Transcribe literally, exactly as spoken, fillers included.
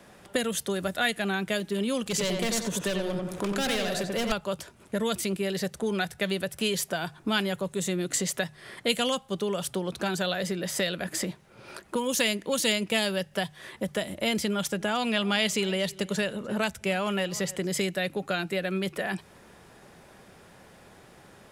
perustuivat aikanaan käytyyn julkiseen keskusteluun, kun karjalaiset evakot ja ruotsinkieliset kunnat kävivät kiistaa maanjakokysymyksistä, eikä lopputulos tullut kansalaisille selväksi. Kun usein, usein käy, että, että ensin nostetaan ongelma esille ja sitten kun se ratkeaa onnellisesti, niin siitä ei kukaan tiedä mitään.